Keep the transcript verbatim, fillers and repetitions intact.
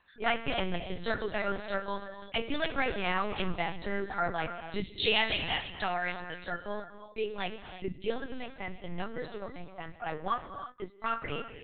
Yeah, again, like the circle goes circle. I feel like right now investors are like just jamming that star into the circle, being like, this deal doesn't make sense, the numbers don't make sense, but I want this property.